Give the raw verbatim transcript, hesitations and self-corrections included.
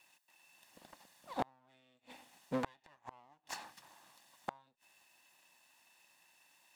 we better vote on